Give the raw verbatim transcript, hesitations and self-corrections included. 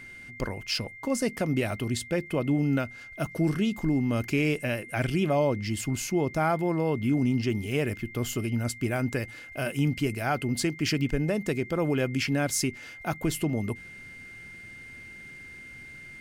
approccio. Cosa è cambiato rispetto ad un uh, curriculum che uh, arriva oggi sul suo tavolo di un ingegnere piuttosto che di un aspirante uh, impiegato, un semplice dipendente che però vuole avvicinarsi a questo mondo?